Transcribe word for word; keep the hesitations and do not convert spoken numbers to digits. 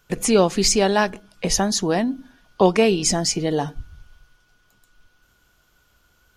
Bertsio ofizialak esan zuen hogei izan zirela.